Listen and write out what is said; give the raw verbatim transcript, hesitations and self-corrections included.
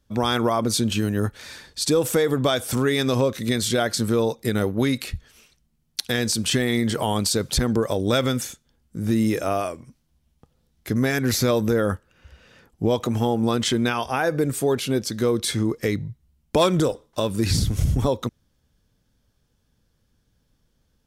Brian Robinson Junior Still favored by three in the hook against Jacksonville in a week and some change on September eleventh. The uh, Commanders held their welcome home luncheon. Now, I've been fortunate to go to a bundle of these welcome